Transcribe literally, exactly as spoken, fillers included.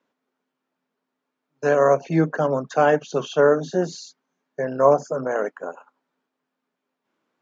There are a few common types of services in North America.